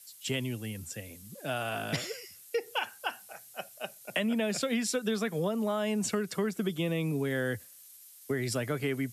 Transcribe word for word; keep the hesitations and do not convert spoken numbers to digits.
It's genuinely insane. Uh, and, you know, so he's so there's like one line sort of towards the beginning where where he's like, okay, we